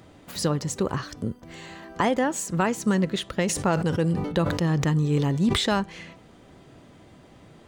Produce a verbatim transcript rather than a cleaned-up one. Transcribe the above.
solltest du achten? All das weiß meine Gesprächspartnerin Doktor Daniela Liebscher.